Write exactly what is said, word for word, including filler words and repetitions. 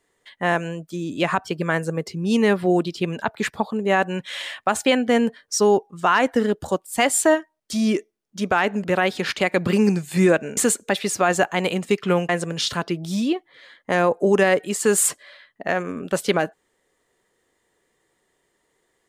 Ähm, die, ihr habt ja gemeinsame Termine, wo die Themen abgesprochen werden. Was wären denn so weitere Prozesse, die die beiden Bereiche stärker bringen würden? Ist es beispielsweise eine Entwicklung einer gemeinsamen Strategie äh, oder ist es ähm, das Thema